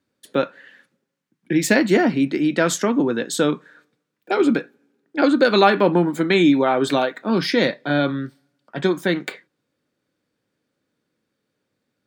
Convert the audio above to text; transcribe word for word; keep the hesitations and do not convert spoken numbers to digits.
But he said, yeah, he he does struggle with it. So that was a bit that was a bit of a light bulb moment for me, where I was like, oh shit, um, I don't think